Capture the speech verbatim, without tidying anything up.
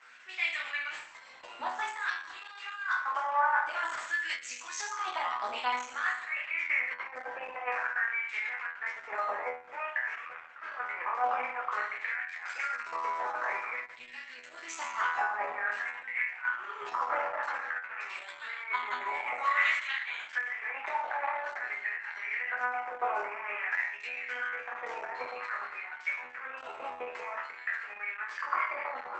見たいと思います。松井さん、こんにちは。こんばんは。では早速自己紹介からお願いします。はい、九州の国民大学さんねん生の松井ひろ子です。前回お守りの講師しました。よろしくお願いします。留学どうでしたか？やばいな。ここで高かったですね。そうですね。日本からだったんです。いろんなところでイギリスの生活に慣れていくことになって本当にいい経験をしてきたと思います。帰国してからも